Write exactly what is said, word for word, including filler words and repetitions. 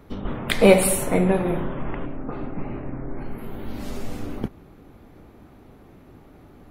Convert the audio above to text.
Yes, I love you.